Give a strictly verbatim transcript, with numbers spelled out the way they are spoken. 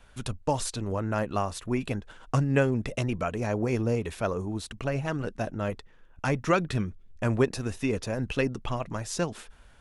to Boston one night last week, and, unknown to anybody, I waylaid a fellow who was to play Hamlet that night. I drugged him, and went to the theatre and played the part myself.